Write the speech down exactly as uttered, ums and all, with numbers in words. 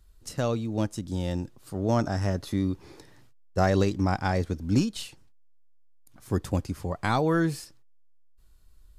tell you once again, for one, I had to dilate my eyes with bleach for twenty-four hours.